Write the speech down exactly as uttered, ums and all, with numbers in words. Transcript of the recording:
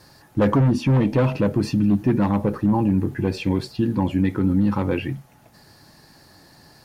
La commission écarte la possibilité d'un rapatriement d'une population hostile dans une économie ravagée.